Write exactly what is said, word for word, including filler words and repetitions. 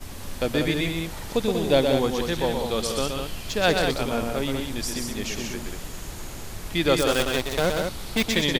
و ببینیم خودمون در مواجهه با اون داستان چه عکس العمل‌هایی می‌تونستیم نشون بدیم. توی داستان کنکر یک چنین